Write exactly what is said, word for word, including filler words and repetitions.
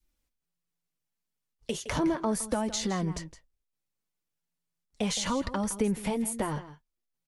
Ich komme aus Deutschland. Er schaut aus dem Fenster.